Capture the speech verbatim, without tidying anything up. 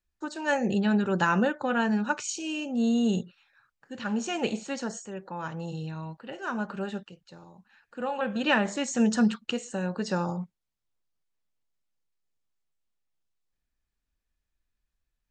소중한 인연으로 남을 거라는 확신이 그 당시에는 있으셨을 거 아니에요. 그래서 아마 그러셨겠죠. 그런 걸 미리 알 수 있으면 참 좋겠어요. 그죠?